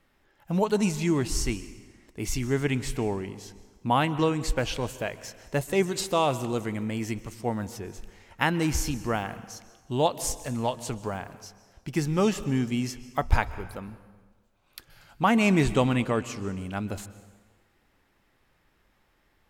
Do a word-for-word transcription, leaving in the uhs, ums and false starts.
And what do these viewers see? They see riveting stories, mind-blowing special effects, their favorite stars delivering amazing performances, and they see brands, lots and lots of brands, because most movies are packed with them. My name is Dominic Arciaruni, and I'm the